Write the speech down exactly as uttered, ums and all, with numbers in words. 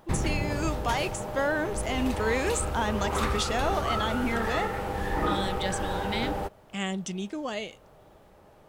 To Bikes, Berms, and Brews. I'm Lexi Pichot, and I'm here with... I'm Jess Molyneux. And Danica White.